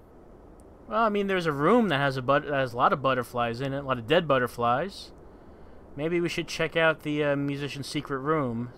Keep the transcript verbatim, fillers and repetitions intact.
Well, I mean, there's a room that has a but that has a lot of butterflies in it, a lot of dead butterflies. Maybe we should check out the uh, musician's secret room.